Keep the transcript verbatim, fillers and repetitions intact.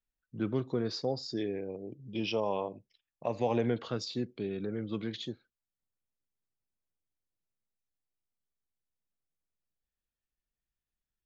De bonnes connaissances, c'est euh, déjà avoir les mêmes principes et les mêmes objectifs.